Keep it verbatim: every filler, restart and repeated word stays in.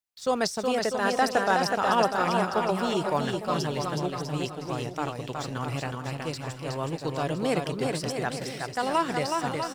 Suomessa vietetään tästä päivästä alkaen ihan koko viikon kansallista lukuviikkoa ja tarkoituksena on herättää keskustelua lukutaidon merkityksestä. Täällä Lahdessa